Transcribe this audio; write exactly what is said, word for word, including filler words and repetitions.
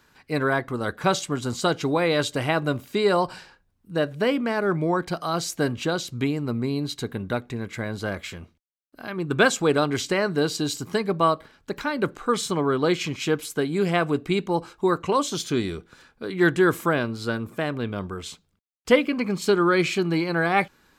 interact with our customers in such a way as to have them feel that they matter more to us than just being the means to conducting a transaction. I mean, the best way to understand this is to think about the kind of personal relationships that you have with people who are closest to you, your dear friends and family members. Take into consideration the interaction